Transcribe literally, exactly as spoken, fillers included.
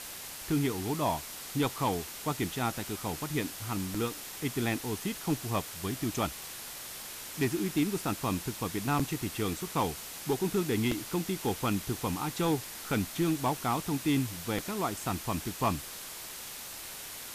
Thương hiệu gỗ đỏ nhập khẩu qua kiểm tra tại cửa khẩu phát hiện hàm lượng ethylene oxide không phù hợp với tiêu chuẩn. Để giữ uy tín của sản phẩm thực phẩm Việt Nam trên thị trường xuất khẩu, Bộ Công Thương đề nghị Công ty Cổ phần Thực phẩm Á Châu khẩn trương báo cáo thông tin về các loại sản phẩm thực phẩm